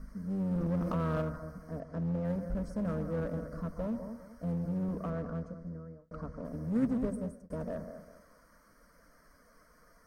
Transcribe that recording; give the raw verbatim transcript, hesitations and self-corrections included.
you are a, a married person or you're a couple and you are an entrepreneurial couple and you do business together,